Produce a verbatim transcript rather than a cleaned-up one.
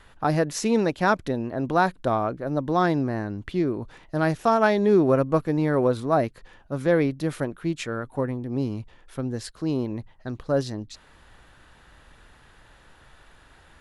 I had seen the captain and Black Dog and the blind man, Pew, and I thought I knew what a buccaneer was like, a very different creature, according to me, from this clean and pleasant